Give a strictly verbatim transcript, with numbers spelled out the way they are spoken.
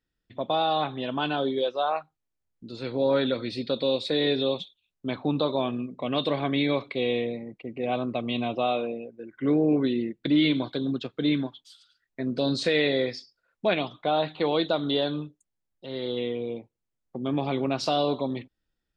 mis papás, mi hermana vive allá, entonces voy, los visito a todos ellos, me junto con, con otros amigos que, que quedaron también allá de- del club y primos, tengo muchos primos. Entonces, bueno, cada vez que voy también eh, comemos algún asado con mis